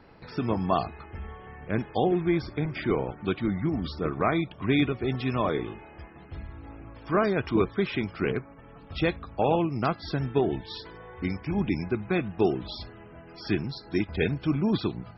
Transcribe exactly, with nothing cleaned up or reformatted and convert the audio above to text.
maximum mark, and always ensure that you use the right grade of engine oil. Prior to a fishing trip, check all nuts and bolts, including the bed bolts, since they tend to loosen.